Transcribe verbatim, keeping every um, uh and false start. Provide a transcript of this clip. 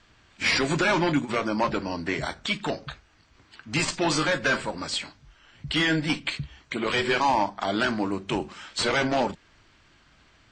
Je voudrais au nom du gouvernement demander à quiconque disposerait d'informations qui indiquent que le révérend Alain Moloto serait mort